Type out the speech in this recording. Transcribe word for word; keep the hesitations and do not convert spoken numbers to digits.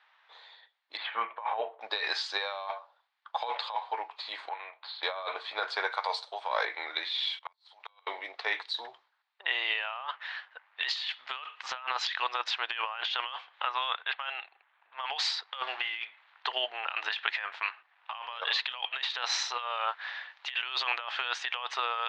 Ich würde behaupten, der ist sehr kontraproduktiv und ja, eine finanzielle Katastrophe eigentlich. Hast du da irgendwie einen Take zu? Ja, ich würde sagen, dass ich grundsätzlich mit dir übereinstimme. Also, ich meine, man muss irgendwie Drogen an sich bekämpfen. Aber ja. ich glaube nicht, dass äh, die Lösung dafür ist, die Leute